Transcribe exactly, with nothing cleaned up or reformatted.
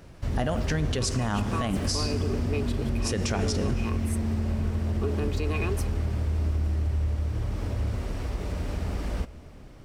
I don't drink just now, thanks, said Tristan. Und dann steht er ganz